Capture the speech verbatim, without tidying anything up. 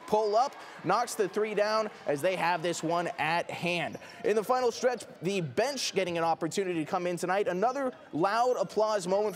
pull up, knocks the three down as they have this one at hand. In the final stretch, the bench getting an opportunity to come in tonight. Another loud applause moment